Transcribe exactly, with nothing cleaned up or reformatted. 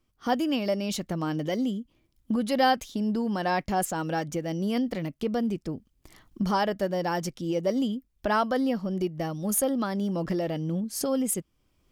ಹದಿನೇಳನೇ ಶತಮಾನದಲ್ಲಿ, ಗುಜರಾತ್ ಹಿಂದೂ ಮರಾಠಾ ಸಾಮ್ರಾಜ್ಯದ ನಿಯಂತ್ರಣಕ್ಕೆ ಬಂದಿತು, ಭಾರತದ ರಾಜಕೀಯದಲ್ಲಿ ಪ್ರಾಬಲ್ಯ ಹೊಂದಿದ್ದ ಮುಸಲ್ಮಾನೀ ಮೊಘಲರನ್ನು ಸೋಲಿಸಿತು.